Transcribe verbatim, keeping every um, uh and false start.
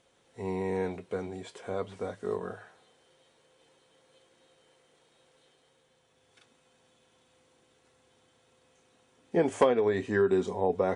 and bend these tabs back over. And finally, here it is all back